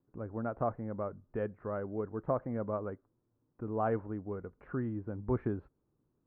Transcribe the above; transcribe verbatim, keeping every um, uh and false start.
like we're not talking about dead dry wood. We're talking about like the lively wood of trees and bushes